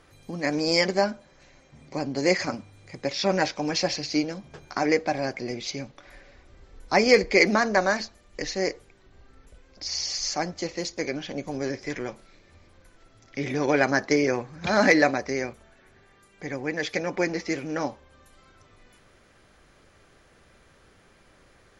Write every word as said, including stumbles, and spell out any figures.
una mierda cuando dejan que personas como ese asesino hable para la televisión. Ahí el que manda más, ese Sánchez este, que no sé ni cómo decirlo. Y luego la Mateo. ¡Ay, la Mateo! Pero bueno, es que no pueden decir no.